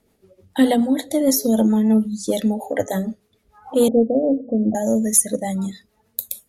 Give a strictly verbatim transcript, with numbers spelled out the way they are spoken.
A la muerte de su hermano Guillermo Jordán, heredó el condado de Cerdaña.